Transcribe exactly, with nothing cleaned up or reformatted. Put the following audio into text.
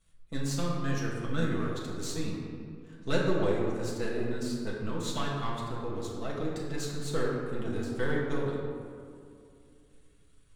in some measure familiar as to the scene, led the way with a steadiness that no slight obstacle was likely to disconcert into this very building.